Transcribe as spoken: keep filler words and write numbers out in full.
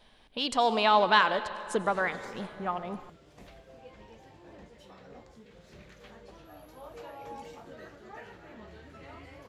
He told me all about it, said Brother Anthony, yawning.